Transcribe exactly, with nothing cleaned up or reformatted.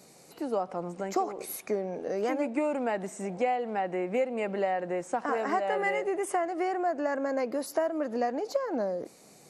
Düz o atanızdan ki. Çox küskün. Yəni çünki görmədi sizi, gəlmədi, verməyə bilərdi, saxlaya bilərdi. Hətta mənə dedi, səni vermədilər mənə, göstərmirdilər. Necə?